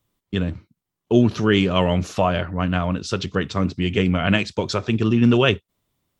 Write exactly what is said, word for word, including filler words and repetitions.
you know, all three are on fire right now, and it's such a great time to be a gamer. And Xbox, I think, are leading the way.